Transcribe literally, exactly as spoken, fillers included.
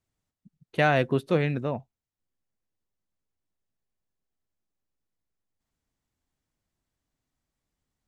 क्या है, कुछ तो हिंट दो।